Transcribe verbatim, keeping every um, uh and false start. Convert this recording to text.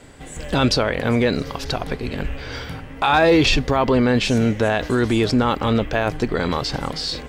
I'm sorry, I'm getting off topic again. I should probably mention that Ruby is not on the path to Grandma's house.